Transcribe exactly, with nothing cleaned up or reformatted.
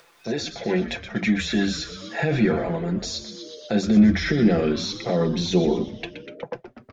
This point produces heavier elements as the neutrinos are absorbed.